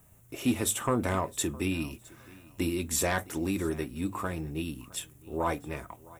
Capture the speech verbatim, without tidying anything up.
he has turned out to be the exact leader that Ukraine needs right now.